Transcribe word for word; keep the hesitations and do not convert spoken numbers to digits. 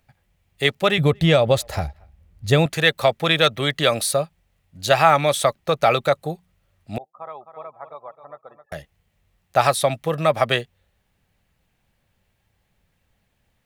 ଏପରି ଗୋଟିଏ ଅବସ୍ଥା, ଯେଉଁଥିରେ ଖପୁରିର ଦୁଇଟି ଅଂଶ, ଯାହା ଆମ ଶକ୍ତ ତାଳୁକାକୁ ମୁଖର ଉପର ଭାଗ ଗଠନ କରିଥାଏ, ତାହା ସମ୍ପୂର୍ଣ୍ଣ ଭାବେ